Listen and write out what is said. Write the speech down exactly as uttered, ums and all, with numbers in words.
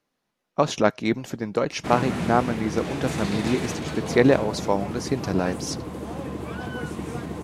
Ausschlaggebend für den deutschsprachigen Namen dieser Unterfamilie ist die spezielle Ausformung des Hinterleibs.